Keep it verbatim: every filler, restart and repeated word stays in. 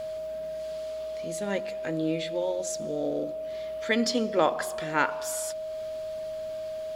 These are like unusual, small printing blocks, perhaps.